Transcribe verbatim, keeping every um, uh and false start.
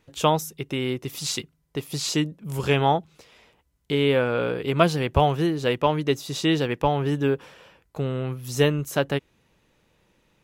chance et t'es, t'es fiché. T'es fiché vraiment. Et, euh, et moi, j'avais pas envie. J'avais pas envie d'être fiché. J'avais pas envie de, qu'on vienne s'attaquer.